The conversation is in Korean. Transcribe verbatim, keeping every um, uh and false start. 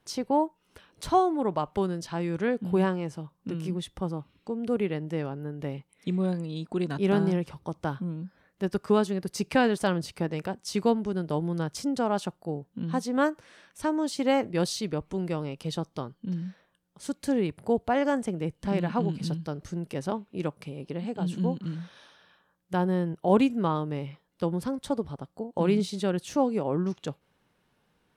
치고 처음으로 맛보는 자유를 음. 고향에서 음. 느끼고 싶어서 꿈돌이랜드에 왔는데 이 모양이 이 꼴이 났다. 이런 일을 겪었다. 음. 근데 또 그 와중에 또 지켜야 될 사람은 지켜야 되니까 직원분은 너무나 친절하셨고 음. 하지만 사무실에 몇 시 몇 분경에 계셨던 음. 수트를 입고 빨간색 넥타이를 음, 하고 음, 계셨던 음. 분께서 이렇게 얘기를 해가지고 음, 음, 음. 나는 어린 마음에 너무 상처도 받았고 음. 어린 시절의 추억이 얼룩적